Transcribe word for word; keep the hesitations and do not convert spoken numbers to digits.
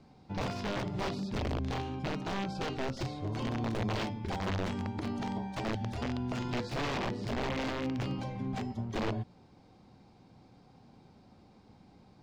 Faça você a dança da solidão.